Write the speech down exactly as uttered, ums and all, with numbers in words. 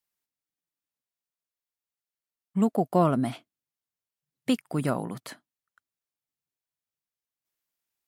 Luku kolme. Pikkujoulut.